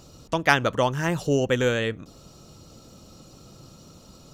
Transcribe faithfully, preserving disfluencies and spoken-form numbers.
ต้องการแบบร้องไห้โฮไปเลย